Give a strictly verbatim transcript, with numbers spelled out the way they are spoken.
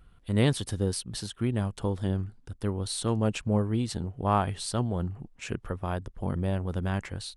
In answer to this, Missus Greenough told him that there was so much more reason why someone should provide the poor man with a mattress.